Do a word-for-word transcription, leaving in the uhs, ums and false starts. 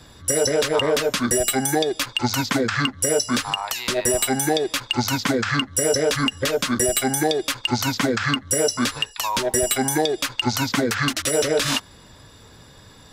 Buckle up, cause it's gon' get bumpy. Buckle up, cause it's gon' get bumpy. Buckle up, cause it's gon' get bumpy. Buckle up, cause it's gon' get bumpy.